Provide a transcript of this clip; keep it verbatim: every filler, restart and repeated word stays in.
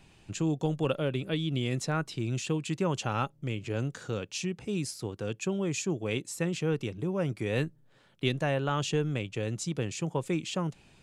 处公布了二零二一年家庭收支调查，每人可支配所得中位数为 三十二点六万元，连带拉升每人基本生活费上